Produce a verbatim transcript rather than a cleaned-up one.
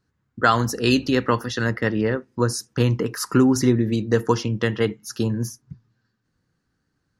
Brown's eight-year professional career was spent exclusively with the Washington Redskins.